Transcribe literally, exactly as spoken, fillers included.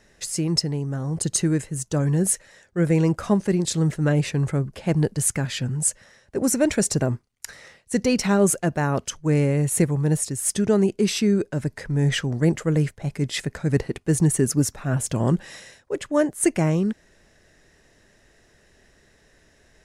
sent an email to two of his donors revealing confidential information from cabinet discussions that was of interest to them. So details about where several ministers stood on the issue of a commercial rent relief package for COVID-hit businesses was passed on, which once again